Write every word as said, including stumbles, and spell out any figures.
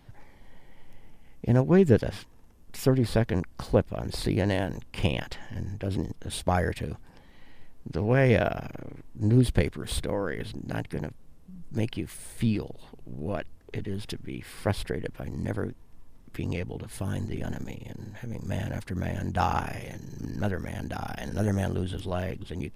in a way that a thirty-second clip on C N N can't and doesn't aspire to. The way a newspaper story is not going to make you feel what it is to be frustrated by never being able to find the enemy and having man after man die and another man die and another man lose his legs, and you